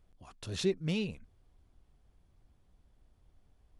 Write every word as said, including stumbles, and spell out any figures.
What does it mean?